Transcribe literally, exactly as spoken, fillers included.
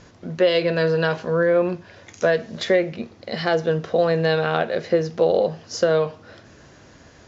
big and there's enough room, but Trig has been pulling them out of his bowl. So